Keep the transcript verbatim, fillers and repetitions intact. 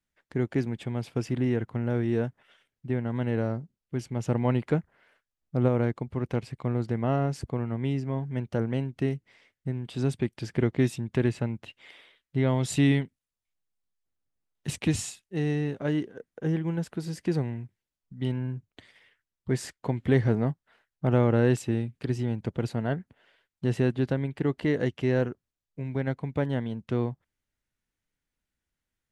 Creo que es mucho más fácil lidiar con la vida de una manera pues más armónica a la hora de comportarse con los demás, con uno mismo, mentalmente, en muchos aspectos creo que es interesante. Digamos, sí, es que es, eh, hay, hay algunas cosas que son bien pues complejas, ¿no? A la hora de ese crecimiento personal. Ya sea, yo también creo que hay que dar un buen acompañamiento